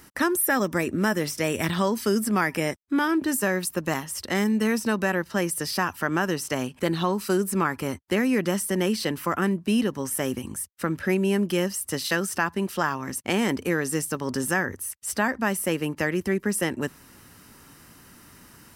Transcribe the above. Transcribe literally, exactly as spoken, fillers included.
Come celebrate Mother's Day at Whole Foods Market. Mom deserves the best, and there's no better place to shop for Mother's Day than Whole Foods Market. They're your destination for unbeatable savings, from premium gifts to show-stopping flowers and irresistible desserts. Start by saving thirty-three percent with